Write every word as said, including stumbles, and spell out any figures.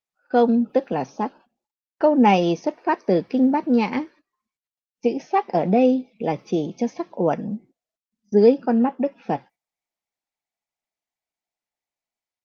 Không tức là sắc. Câu này xuất phát từ Kinh Bát Nhã. Chữ sắc ở đây là chỉ cho sắc uẩn dưới con mắt Đức Phật.